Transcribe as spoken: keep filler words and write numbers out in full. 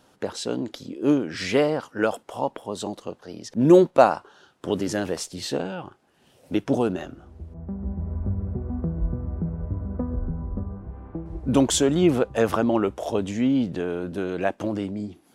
personnes qui, eux, gèrent leurs propres entreprises, non pas pour des investisseurs, mais pour eux-mêmes. Donc ce livre est vraiment le produit de, de la pandémie.